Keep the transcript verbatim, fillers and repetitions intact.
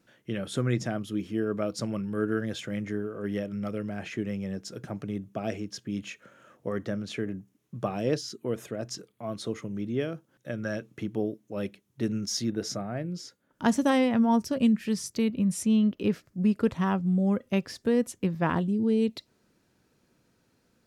You know, so many times we hear about someone murdering a stranger or yet another mass shooting, and it's accompanied by hate speech or demonstrated bias or threats on social media, and that people like didn't see the signs. Asad, I am also interested in seeing if we could have more experts evaluate